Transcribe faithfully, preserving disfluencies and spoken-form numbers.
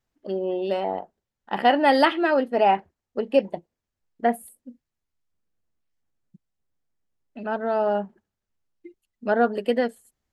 ال- اخرنا اللحمه والفراخ والكبده بس. مره مره قبل كده